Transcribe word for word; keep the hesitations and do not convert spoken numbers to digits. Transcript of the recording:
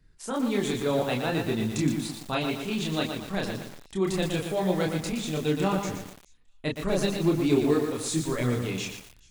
Some years ago, I might have been induced, by an occasion like the present, to attempt a formal refutation of their doctrine. At present, it would be a work of supererogation.